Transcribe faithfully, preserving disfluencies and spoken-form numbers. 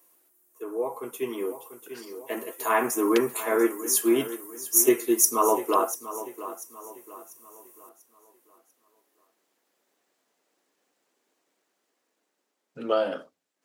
The war continued, and at times the wind carried the sweet, sickly smell of blood. Vaya.